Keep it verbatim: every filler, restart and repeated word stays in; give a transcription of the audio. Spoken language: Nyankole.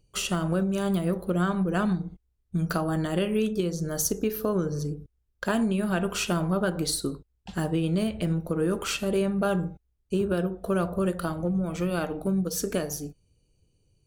kushangwa emyanya y'okuramburamu nka Wanare Ridges na Sipi Falls kandi niyo harikushangwa abagisu abaine emikoro y'okushara embaru ei barikukora kworeka ngu omwojo yaruga omu busigazi.